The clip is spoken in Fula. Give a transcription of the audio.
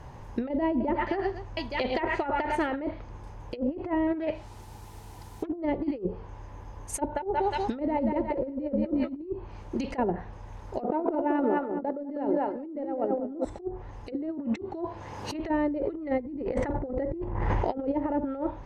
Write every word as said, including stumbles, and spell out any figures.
médaille jakka e quatre fois quatre cent mètres e hitande ujuna ɗiɗi sappo médaille jakka e nder duɓi ndi kala o tawtorama ɗaɗodiral winderewal ko musku e lewru jukko hitande ujuna ɗiɗi e sappo tati omo yaharatno